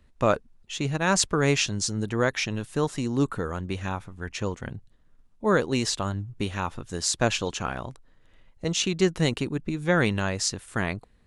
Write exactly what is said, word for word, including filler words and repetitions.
But she had aspirations in the direction of filthy lucre on behalf of her children, or at least on behalf of this special child, and she did think it would be very nice if Frank